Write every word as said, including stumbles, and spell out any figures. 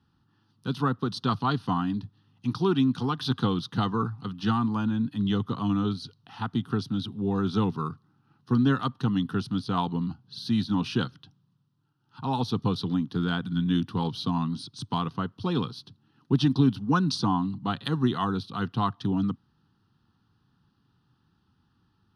That's where I put stuff I find, including Calexico's cover of John Lennon and Yoko Ono's Happy Christmas, War is Over from their upcoming Christmas album, Seasonal Shift. I'll also post a link to that in the new twelve songs Spotify playlist, which includes one song by every artist I've talked to on the